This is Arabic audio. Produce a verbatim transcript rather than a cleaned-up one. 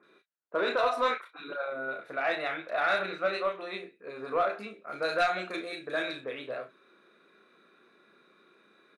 طب أنت أصلًا في ال في العادي يعني أنت يعني أنا بالنسبة لي برضه إيه، دلوقتي ده ده ممكن إيه البلان البعيدة أوي.